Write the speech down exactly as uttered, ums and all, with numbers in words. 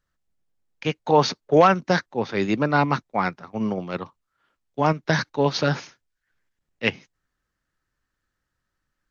¿Qué cosa, cuántas cosas, y dime nada más cuántas, un número, cuántas cosas, eh,